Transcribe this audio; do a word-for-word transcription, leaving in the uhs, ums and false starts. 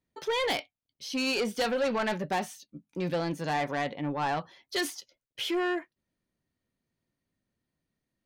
planet. She is definitely one of the best new villains that I've read in a while. Just pure